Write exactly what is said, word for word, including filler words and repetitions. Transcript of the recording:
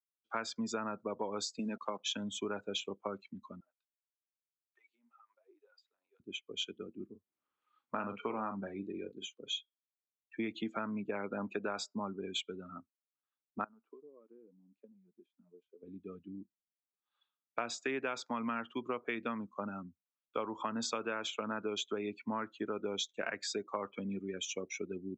پس می‌زند و با آستین کاپشن صورتش را پاک می‌کند. بگیم هم بعید اصلا یادش باشه دادو رو. من و تو رو هم بعیده یادش باشه. توی کیفم می‌گردم که دستمال بهش بدهم. من و تو رو آره ممکنه یادش نباشه ولی دادو. بسته دستمال مرطوب را پیدا می‌کنم. داروخانه ساده اش را نداشت و یک مارکی را داشت که عکس کارتونی رویش چاپ شده بود